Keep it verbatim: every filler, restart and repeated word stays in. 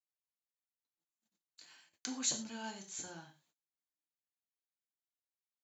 тоже нравится